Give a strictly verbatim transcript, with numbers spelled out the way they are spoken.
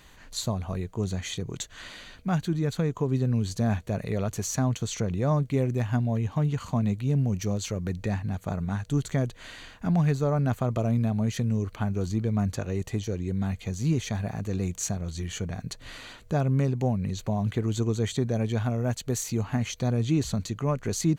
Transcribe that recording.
سالهای گذشته بود. محدودیت‌های کووید نوزده در ایالت ساوت استرالیا گرد همایی‌های خانگی مجاز را به ده نفر محدود کرد، اما هزاران نفر برای نمایش نورپردازی به منطقه تجاری مرکزی شهر ادلید سرازیر شدند. در ملبورن نیز با آنکه روز گذشته درجه حرارت به سی و هشت درجه سانتیگراد رسید،